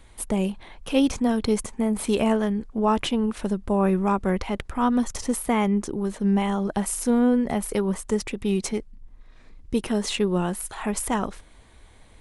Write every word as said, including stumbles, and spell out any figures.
Day, Kate noticed Nancy Ellen watching for the boy Robert had promised to send with the mail as soon as it was distributed, because she was, herself,